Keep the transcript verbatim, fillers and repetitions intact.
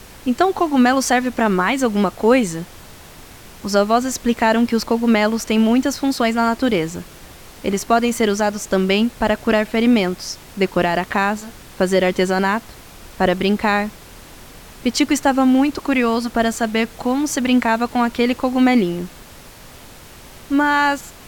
Então o cogumelo serve para mais alguma coisa? Os avós explicaram que os cogumelos têm muitas funções na natureza. Eles podem ser usados também para curar ferimentos, decorar a casa, fazer artesanato, para brincar. Pitico estava muito curioso para saber como se brincava com aquele cogumelinho. Mas